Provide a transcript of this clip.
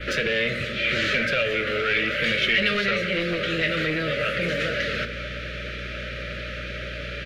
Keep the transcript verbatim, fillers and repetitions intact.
Today, as you can tell, we've already finished. I know what so. I was getting looking. I know my